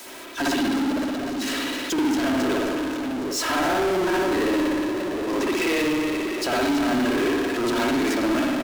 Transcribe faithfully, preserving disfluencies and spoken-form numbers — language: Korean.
사실 좀 사람들은 사랑을 하는데 어떻게 자기 자녀를 또 자기 백성을